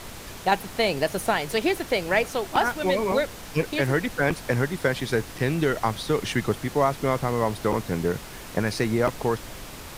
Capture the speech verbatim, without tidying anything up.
That's the thing. That's a sign. So here's the thing, right? So us women, whoa, whoa. we're... In, in her defense, in her defense, she said, Tinder, I'm still... She, because people ask me all the time if I'm still on Tinder. And I say, yeah, of course.